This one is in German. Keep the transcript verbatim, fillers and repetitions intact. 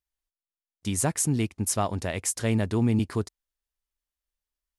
Die Sachsen legten zwar unter Ex-Trainer Domenico